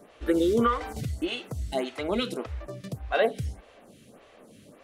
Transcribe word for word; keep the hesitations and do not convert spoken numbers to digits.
Tengo uno y ahí tengo el otro, ¿vale?